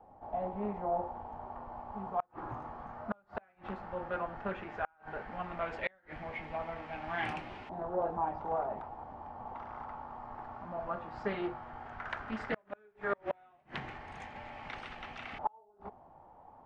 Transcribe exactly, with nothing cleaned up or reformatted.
as usual. He's like, Mustang, he's just a little bit on the pushy side, but one of the most arrogant horses I've ever been around, in a really nice way. I'm going to let you see. He still moves real well.